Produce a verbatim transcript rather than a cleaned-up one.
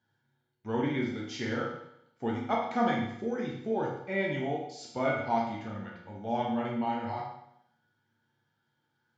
Brody is the chair for the upcoming forty-fourth Annual Spud Hockey Tournament, a long-running minor hockey.